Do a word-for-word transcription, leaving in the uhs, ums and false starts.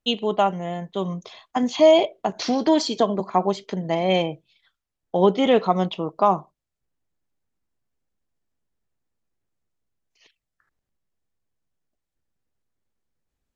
여기보다는 좀 한 세, 아, 두 도시 정도 가고 싶은데 어디를 가면 좋을까?